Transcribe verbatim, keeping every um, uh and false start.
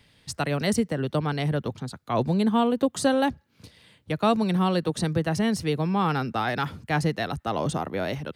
Pormestari on esitellyt oman ehdotuksensa kaupunginhallitukselle. Ja kaupunginhallituksen pitäisi ensi viikon maanantaina käsitellä talousarvioehdot.